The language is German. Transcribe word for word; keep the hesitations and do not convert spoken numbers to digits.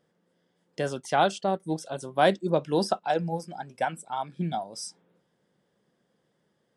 Der Sozialstaat wuchs also weit über bloße Almosen an die ganz Armen hinaus.